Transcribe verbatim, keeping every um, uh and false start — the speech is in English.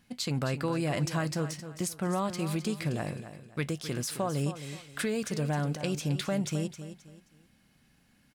Etching by Goya entitled Disparate Ridicolo, Ridiculous Folly, created around eighteen twenty,